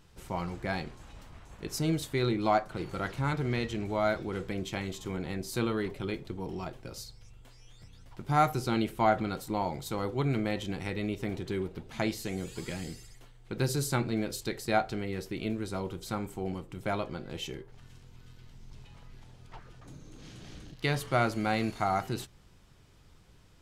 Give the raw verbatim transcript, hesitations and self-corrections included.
the final game. It seems fairly likely, but I can't imagine why it would have been changed to an ancillary collectible like this. The path is only five minutes long, so I wouldn't imagine it had anything to do with the pacing of the game, but this is something that sticks out to me as the end result of some form of development issue. Gaspar's main path is